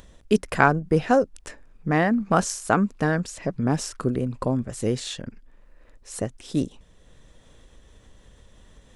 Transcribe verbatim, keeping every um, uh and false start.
It can't be helped. Men must sometimes have masculine conversation, said he.